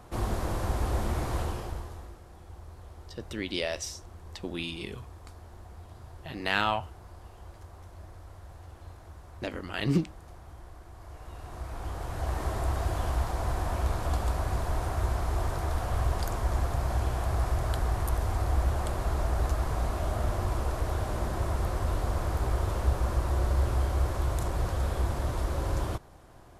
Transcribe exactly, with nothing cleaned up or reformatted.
to three D S to Wii U. And now, never mind.